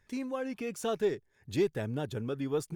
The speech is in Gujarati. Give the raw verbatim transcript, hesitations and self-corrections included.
થીમવાળી કેક સાથે, જે તેમના જન્મદિવસની